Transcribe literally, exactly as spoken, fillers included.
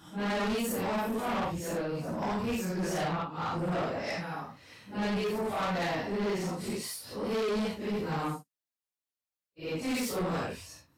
Men vi har fortfarande ompissade liksom, ompiss skulle säga mamma, då hör jag det. Ja. Men det är fortfarande, det blir liksom tyst. Och det är jätteviktigt när man är tyst och mörkt.